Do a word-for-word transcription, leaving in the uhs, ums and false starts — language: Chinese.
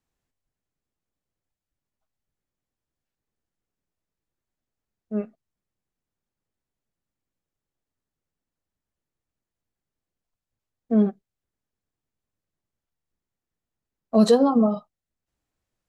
嗯嗯，哦，真的吗？